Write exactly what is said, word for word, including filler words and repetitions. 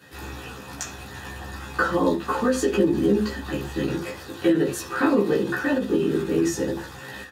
called Corsican mint, I think, and it's probably incredibly invasive.